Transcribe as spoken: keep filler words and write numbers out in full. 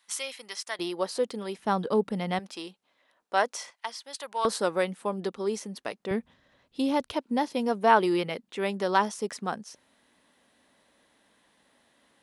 The safe in the study was certainly found open and empty, but, as Mister Bolsover informed the police inspector, he had kept nothing of value in it during the last six months.